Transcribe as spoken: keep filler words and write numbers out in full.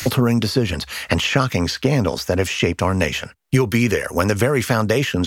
altering decisions and shocking scandals that have shaped our nation. You'll be there when the very foundations